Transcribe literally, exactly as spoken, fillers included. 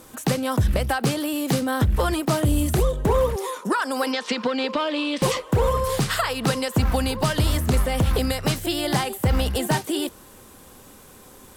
Then you better believe him, a pony police. Run when you see pony police. Hide when you see pony police. Me say, he make me feel like say me is a thief.